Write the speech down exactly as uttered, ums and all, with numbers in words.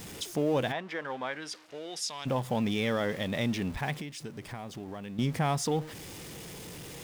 Ford and General Motors all signed off on the aero and engine package that the cars will run in Newcastle.